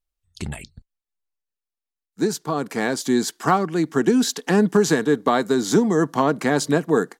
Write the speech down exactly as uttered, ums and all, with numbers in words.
Good night. This podcast is proudly produced and presented by the Zoomer Podcast Network,